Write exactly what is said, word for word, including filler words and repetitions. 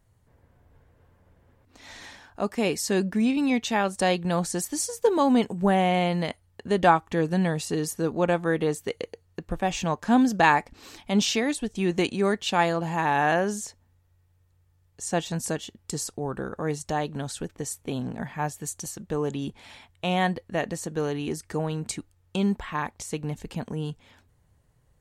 Okay, so grieving your child's diagnosis, this is the moment when the doctor, the nurses, the whatever it is, the, the professional comes back and shares with you that your child has such and such disorder or is diagnosed with this thing or has this disability, and that disability is going to impact significantly